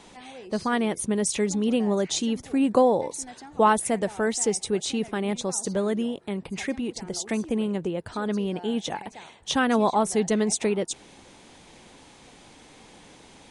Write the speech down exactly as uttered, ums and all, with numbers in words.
The finance ministers' meeting will achieve three goals. Hua said the first is to achieve financial stability and contribute to the strengthening of the economy in Asia. China will also demonstrate its